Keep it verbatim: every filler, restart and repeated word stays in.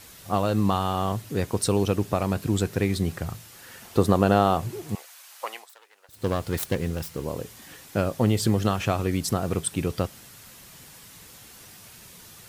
ale má jako celou řadu parametrů, ze kterých vzniká. To znamená, oni museli investovat, vy jste investovali. Oni si možná šáhli víc na evropský dotace.